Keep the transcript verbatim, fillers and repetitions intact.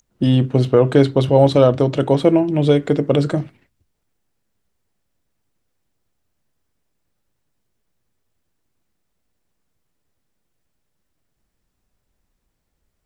Y pues espero que después podamos hablar de otra cosa, ¿no? No sé qué te parezca.